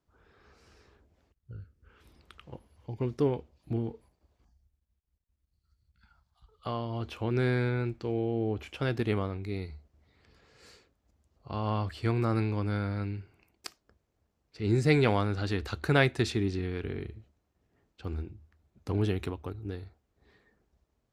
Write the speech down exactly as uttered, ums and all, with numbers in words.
어, 그럼 또 뭐 어, 저는 또 추천해드릴 만한 게, 아, 기억나는 거는, 제 인생 영화는 사실 다크나이트 시리즈를 저는 너무 재밌게 봤거든요. 네.